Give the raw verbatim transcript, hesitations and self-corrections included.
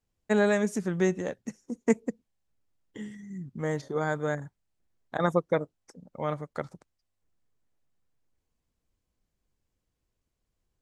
لا لا، ميسي في البيت يعني. ماشي، واحد واحد. انا فكرت. وانا فكرت.